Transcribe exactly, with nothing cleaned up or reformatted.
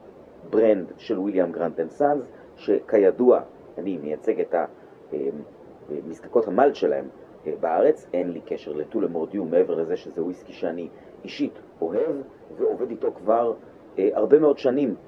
ברנד של וויליאם גרנט אנד סאנס, שכידוע אני מייצג את המזקקות המלט שלהם בארץ, אין לי קשר לטולה מורדיו מעבר לזה שזה וויסקי שאני אישית אוהב ועובד איתו כבר הרבה מאוד שנים